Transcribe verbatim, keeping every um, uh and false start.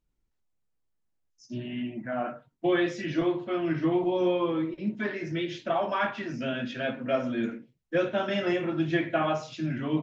Sim, cara. Pô, esse jogo foi um jogo, infelizmente, traumatizante, né, para o brasileiro. Eu também lembro do dia que estava assistindo o jogo.